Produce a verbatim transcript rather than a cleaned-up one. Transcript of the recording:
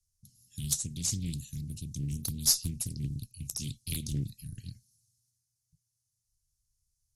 It is traditionally inhabited the mountainous hinterland of the Aden area.